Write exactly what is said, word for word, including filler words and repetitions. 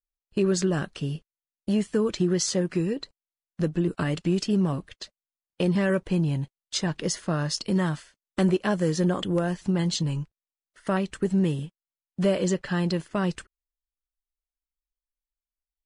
He was lucky. You thought he was so good? The blue-eyed beauty mocked. In her opinion, Chuck is fast enough, and the others are not worth mentioning. Fight with me. There is a kind of fight